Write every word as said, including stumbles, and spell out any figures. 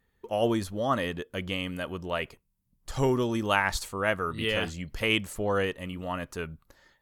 always wanted a game that would like totally last forever because yeah. you paid for it and you wanted to